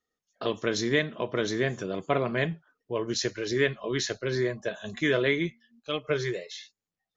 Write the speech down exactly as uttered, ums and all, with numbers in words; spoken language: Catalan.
El president o presidenta del Parlament o el vicepresident o vicepresidenta en qui delegui que el presideix.